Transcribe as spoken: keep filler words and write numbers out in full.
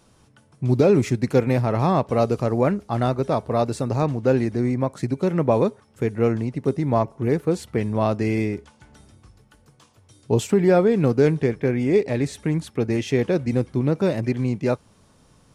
මුදල් විශුද්ධිකරණය හරහා අපරාධකරුවන් අනාගත අපරාධ සඳහා මුදල් යෙදවීමක් සිදු කරන බව ෆෙඩරල් නීතිපති මාක් ග්‍රේෆස් පෙන්වා දේ. ඔස්ට්‍රේලියාවේ නොදර්න් ටෙරිටරියේ ඇලිස් ස්ප්‍රින්ග්ස් ප්‍රදේශයට දින තුනක ඇඳිරි නීතියක්